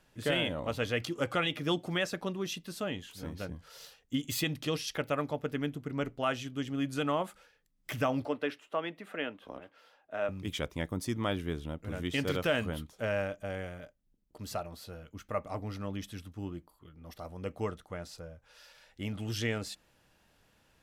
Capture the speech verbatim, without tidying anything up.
Sim, ou seja, a crónica dele começa com duas citações. Sim, sim. E, e sendo que eles descartaram completamente o primeiro plágio de dois mil e dezanove, que dá um contexto totalmente diferente. Claro. Um, e que já tinha acontecido mais vezes, não é? Por visto, entretanto, era recorrente. Uh, uh, começaram-se, os próprios, alguns jornalistas do Público não estavam de acordo com essa indulgência.